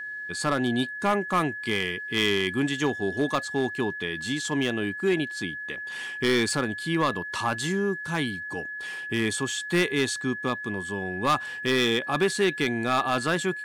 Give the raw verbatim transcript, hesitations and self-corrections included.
さらに日韓関係、えー、軍事情報包括法協定 ジーソミア の行方について、えー、さらにキーワード多重介護、えー、そして、えー、スクープアップのゾーンは、えー、安倍政権が在職